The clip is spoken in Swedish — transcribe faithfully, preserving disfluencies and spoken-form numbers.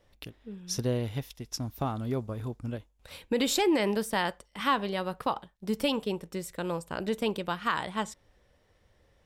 Mm. Så det är häftigt som fan att jobba ihop med dig. Men du känner ändå så här att här vill jag vara kvar. Du tänker inte att du ska någonstans. Du tänker bara här. här.